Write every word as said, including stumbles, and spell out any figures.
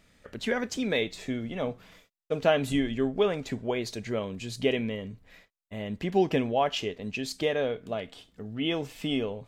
But you have a teammate who, you know, sometimes you, you're willing to waste a drone, just get him in. And people can watch it and just get a, like, a real feel